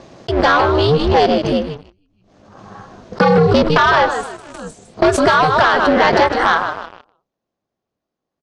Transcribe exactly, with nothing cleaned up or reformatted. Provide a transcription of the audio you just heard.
गांव में ही रह रहे थे। उनके पास उस गांव का जो राजा था